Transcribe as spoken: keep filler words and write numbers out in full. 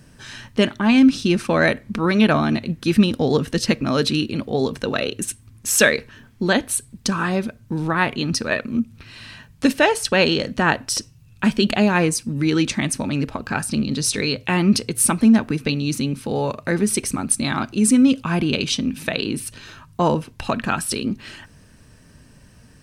then I am here for it. Bring it on. Give me all of the technology in all of the ways. So let's dive right into it. The first way that I think A I is really transforming the podcasting industry, and it's something that we've been using for over six months now, is in the ideation phase of podcasting.